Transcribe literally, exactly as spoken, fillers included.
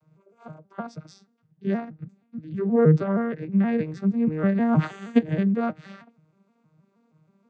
process. Yeah, your words are igniting something in me right now. And, uh,